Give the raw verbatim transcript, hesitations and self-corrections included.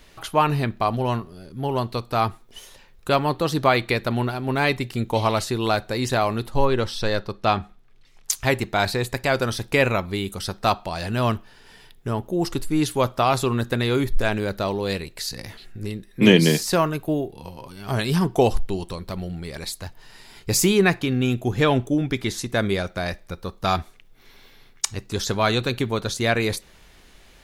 Kaksi vanhempaa, mulla on, mulla on tota, kyllä mulla on tosi vaikeaa mun, mun äitikin kohdalla sillä, että isä on nyt hoidossa ja tota, äiti pääsee sitä käytännössä kerran viikossa tapaa, ja ne on, ne on kuusikymmentäviisi vuotta asunut, että ne ei ole yhtään yötä ollut erikseen. Niin, niin, niin. Se on niinku, ihan kohtuutonta mun mielestä. Ja siinäkin niinku he on kumpikin sitä mieltä, että, tota, että jos se vaan jotenkin voitaisiin järjestää,